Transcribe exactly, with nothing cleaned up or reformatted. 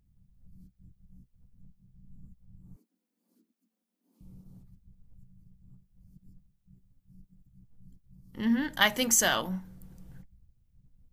Hmm, I think so.